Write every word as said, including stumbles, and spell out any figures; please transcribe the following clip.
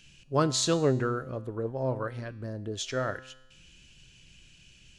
One cylinder of the revolver had been discharged.